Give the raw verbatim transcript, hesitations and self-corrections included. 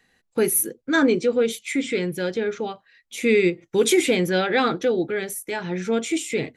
会死，那你就会去选择，就是说去不去选择让这五个人死掉，还是说去选